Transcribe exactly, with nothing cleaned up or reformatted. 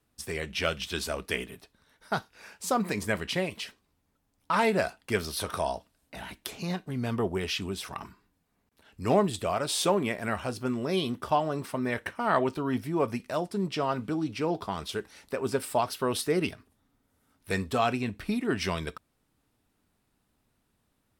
They are judged as outdated. Huh, some things never change. Ida gives us a call, and I can't remember where she was from. Norm's daughter, Sonia, and her husband, Lane, calling from their car with a review of the Elton John Billy Joel concert that was at Foxborough Stadium. Then Dottie and Peter joined the